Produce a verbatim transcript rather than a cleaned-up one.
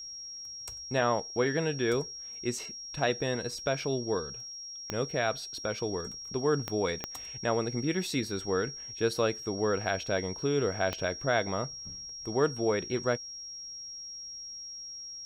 Now, what you're going to do is type in a special word. No caps, special word. The word void. Now, when the computer sees this word, just like the word hashtag include or hashtag pragma, the word void, it rec